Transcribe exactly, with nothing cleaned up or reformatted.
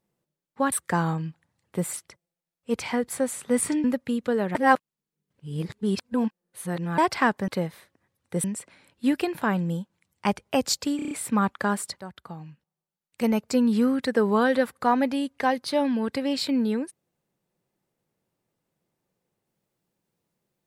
What's calm? This it helps us listen to the people around. That happens if this. You can find me at h t smartcast dot com. Connecting you to the world of comedy, culture, motivation, news.